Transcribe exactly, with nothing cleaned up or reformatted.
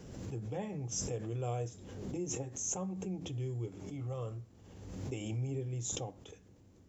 The banks that realized this had something to do with Iran, they immediately stopped it.